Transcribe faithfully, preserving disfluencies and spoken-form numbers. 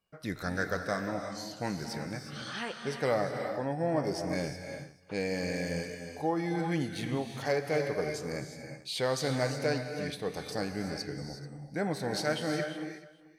っていう考え方の本ですよね。はい、ですからこの本はですね、えー、こういうふうに自分を変えたいとかですね、幸せになりたいっていう人はたくさんいるんですけれども、でもその最初の一